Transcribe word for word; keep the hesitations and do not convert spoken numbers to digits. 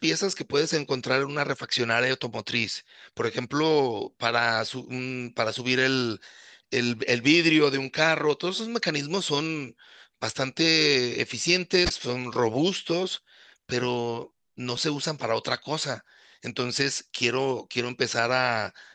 piezas que puedes encontrar en una refaccionaria automotriz. Por ejemplo, para, su- un- para subir el, el, el vidrio de un carro. Todos esos mecanismos son bastante eficientes, son robustos, pero no se usan para otra cosa. Entonces, quiero, quiero empezar a